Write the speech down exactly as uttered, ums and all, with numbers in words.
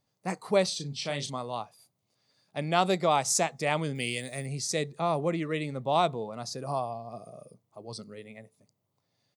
That question changed my life. Another guy sat down with me and, and he said, oh, what are you reading in the Bible? And I said, oh, I wasn't reading anything.